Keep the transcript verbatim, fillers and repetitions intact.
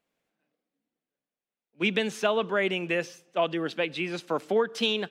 We've been celebrating this, with all due respect, Jesus, for fourteen